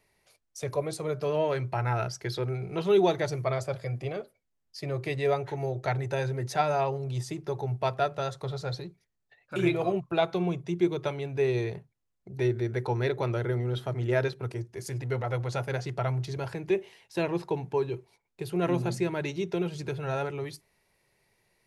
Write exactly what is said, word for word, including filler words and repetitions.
Se come sobre todo empanadas, que son, no son igual que las empanadas argentinas, sino que llevan como carnita desmechada, un guisito con patatas, cosas así. Qué Y luego un rico. plato muy típico también de, de, de- de comer cuando hay reuniones familiares, porque es el típico plato que puedes hacer así para muchísima gente, es el arroz con pollo, que es un arroz así Mm. amarillito, no sé si te sonará de haberlo visto.